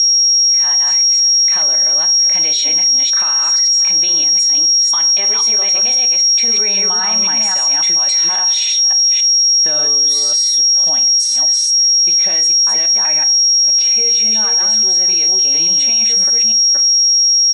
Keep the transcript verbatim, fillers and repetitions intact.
color, condition, cost, convenience on every single ticket to remind myself to touch those points. Because I, I, I kid you not, this will be a game changer for me.